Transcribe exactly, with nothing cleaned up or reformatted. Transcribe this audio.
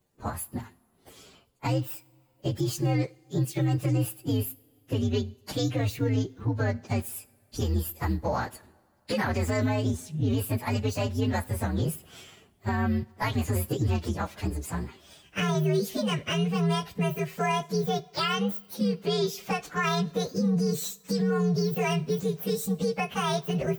Postner. Als Additional Instrumentalist ist der liebe Gregor Schulli-Hubert als Pianist an Bord. Genau, der soll mal, ich, wir wissen jetzt alle Bescheid, was der Song ist. Ähm, Agnes, was ist der inhaltlich aufgefallen zum Song? Also ich finde, am Anfang merkt man sofort diese ganz typisch verträumte Indie-Stimmung, die so ein bisschen zwischen Bieberkeit und